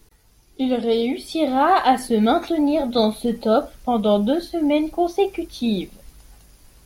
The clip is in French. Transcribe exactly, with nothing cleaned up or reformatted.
Il réussira à se maintenir dans ce top pendant deux semaines consécutives.